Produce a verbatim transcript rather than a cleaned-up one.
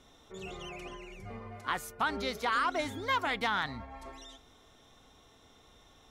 A sponge's job is never done.